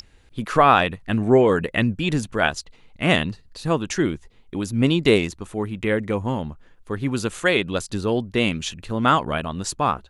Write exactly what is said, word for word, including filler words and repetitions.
He cried and roared and beat his breast, and, to tell the truth, it was many days before he dared go home, for he was afraid lest his old dame should kill him outright on the spot.